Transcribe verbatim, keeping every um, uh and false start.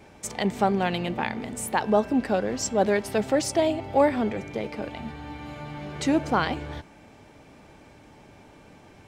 and fun learning environments that welcome coders, whether it's their first day or hundredth day coding. To apply,